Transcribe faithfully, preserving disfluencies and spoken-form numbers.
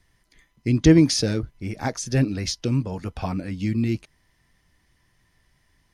In doing so, he accidentally stumbled upon a unique